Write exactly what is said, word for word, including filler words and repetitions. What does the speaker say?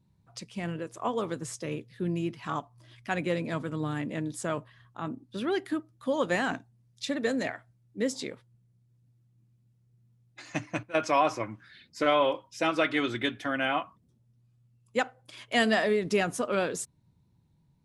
to candidates all over the state who need help kind of getting over the line. And so um, it was a really cool, cool event. Should have been there. Missed you. That's awesome. So sounds like it was a good turnout. Yep. And uh, Dan, so, uh,